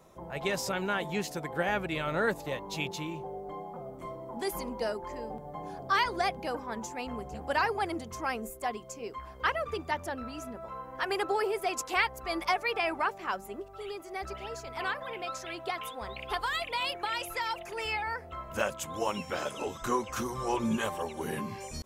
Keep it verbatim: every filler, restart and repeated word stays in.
I guess I'm not used to the gravity on Earth yet, Chi-Chi. Listen, Goku. I let Gohan train with you, but I want him to try and study too. I don't think that's unreasonable. I mean, a boy his age can't spend every day roughhousing. He needs an education, and I want to make sure he gets one. Have I made myself clear? That's one battle Goku will never win.